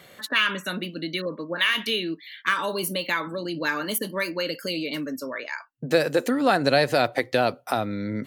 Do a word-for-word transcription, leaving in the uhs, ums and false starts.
time as some people to do it, but when I do, I always make out really well, and it's a great way to clear your inventory out. The the through line that I've uh, picked up um,